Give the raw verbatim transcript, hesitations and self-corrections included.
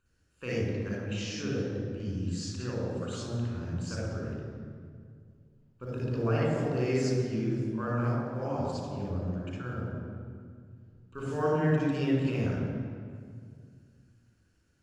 fate that we should be still for some time separated. But the delightful days of youth are not lost beyond return. Perform your duty in camp,